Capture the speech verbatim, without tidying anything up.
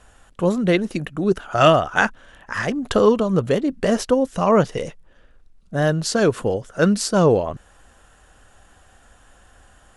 It wasn't anything to do with her. I'm told on the very best authority. And so forth, and so on.